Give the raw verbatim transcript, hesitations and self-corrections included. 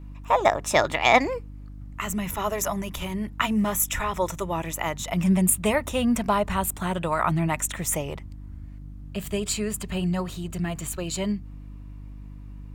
Hello, children. As my father's only kin, I must travel to the water's edge and convince their king to bypass Platador on their next crusade. If they choose to pay no heed to my dissuasion,